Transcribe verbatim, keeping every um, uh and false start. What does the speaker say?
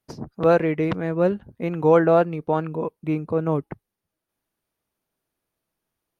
were redeemable in gold or Nippon Ginko note.